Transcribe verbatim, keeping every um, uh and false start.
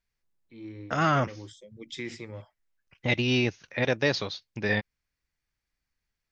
y, y Ah, me gustó muchísimo. eres, eres de esos, de